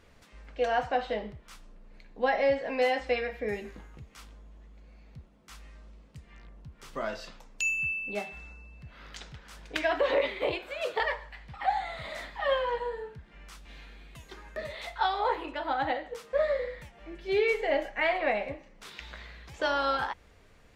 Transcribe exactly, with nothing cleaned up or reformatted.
Okay, last question. What is Amelia's favorite food? Fries. Yes. You got the right. Oh my god. Jesus. Anyway. So